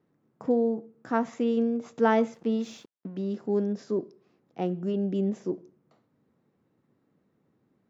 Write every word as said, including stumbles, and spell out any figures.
Kulkafis Sliced Fish Bee Hoon Soup and Green Bean Soup